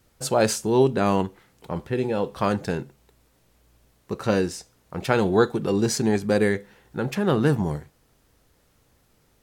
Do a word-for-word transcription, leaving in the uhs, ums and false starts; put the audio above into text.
That's why I slowed down on putting out content, because I'm trying to work with the listeners better and I'm trying to live more.